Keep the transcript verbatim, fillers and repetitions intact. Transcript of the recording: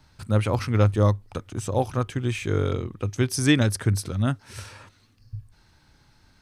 Da habe ich auch schon gedacht, ja, das ist auch natürlich, äh, das willst du sehen als Künstler, ne?